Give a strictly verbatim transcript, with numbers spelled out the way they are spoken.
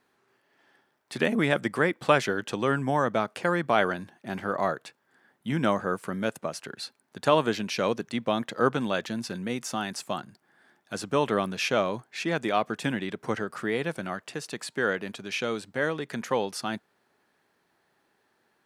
Today we have the great pleasure to learn more about Kari Byron and her art. You know her from Mythbusters, the television show that debunked urban legends and made science fun. As a builder on the show, she had the opportunity to put her creative and artistic spirit into the show's barely controlled science.